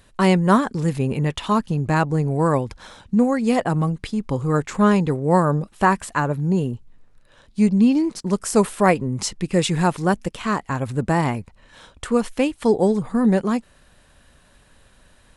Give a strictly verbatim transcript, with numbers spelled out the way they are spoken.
I am not living in a talking, babbling world, nor yet among people who are trying to worm facts out of me. You needn't look so frightened because you have let the cat out of the bag. To a faithful old hermit like